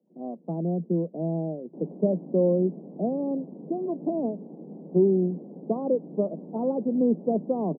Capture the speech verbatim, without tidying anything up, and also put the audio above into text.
uh, financial uh, success stories, and single parents who started, for, I like the new special,